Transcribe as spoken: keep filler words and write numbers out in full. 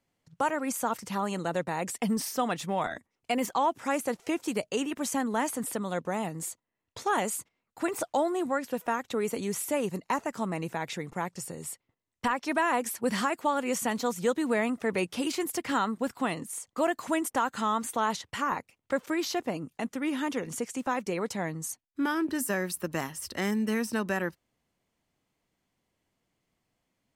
buttery soft Italian leather bags, and so much more. And is all priced at fifty to eighty percent less than similar brands. Plus, Quince only works with factories that use safe and ethical manufacturing practices. Pack your bags with high-quality essentials you'll be wearing for vacations to come with Quince. Go to quince.com slash pack for free shipping and three sixty-five day returns. Mom deserves the best, and there's no better